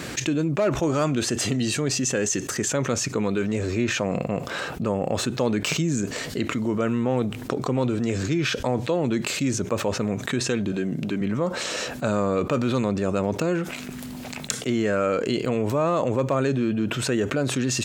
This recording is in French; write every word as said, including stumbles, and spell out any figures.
Je te donne pas le programme de cette émission ici, ça, c'est très simple, hein, c'est comment devenir riche en, en, dans, en ce temps de crise, et plus globalement comment devenir riche en temps de crise, pas forcément que celle de deux mille vingt, euh, pas besoin d'en dire davantage. Et, euh, et on va on va parler de, de tout ça. Il y a plein de sujets, c'est